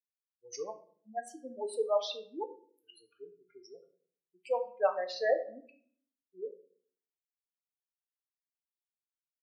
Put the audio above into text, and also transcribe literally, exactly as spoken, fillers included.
Bonjour. Merci de me recevoir chez vous. Je vous en prie, avec plaisir. Le cœur du Père Lachaise, Luc.